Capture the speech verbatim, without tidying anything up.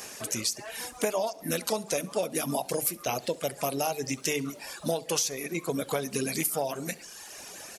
artisti. Però nel contempo abbiamo approfittato per parlare di temi molto seri come quelli delle riforme,